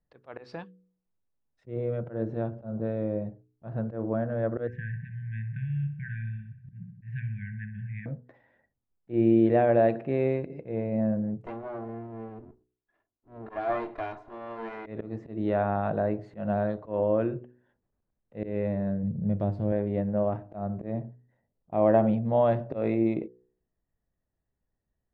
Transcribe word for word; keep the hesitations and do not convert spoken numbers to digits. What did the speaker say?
¿Te parece? Sí, me parece bastante, bastante bueno. Voy a aprovechar este momento para desahogarme más bien. Y la verdad que eh, tengo un, un grave caso de lo que sería la adicción al alcohol. Eh, me paso bebiendo bastante. Ahora mismo estoy